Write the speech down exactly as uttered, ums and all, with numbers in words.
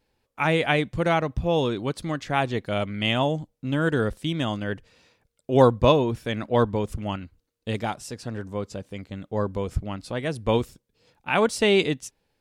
I, I put out a poll. What's more tragic, a male nerd or a female nerd? Or both, and or both won. It got six hundred votes, I think, and or both won. So I guess both. I would say it's